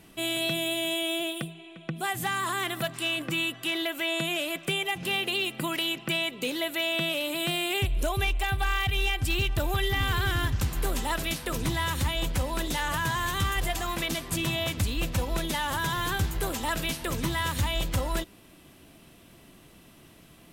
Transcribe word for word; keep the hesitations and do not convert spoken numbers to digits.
बाजार वकेंदी किलवे तेरा केड़ी कुड़ी ते दिल वे दोवें कवारियां जी ढोला ढोला वे ढोला है ढोला जदों में नचिए जी ढोला ढोला वे ढोला है ढोला।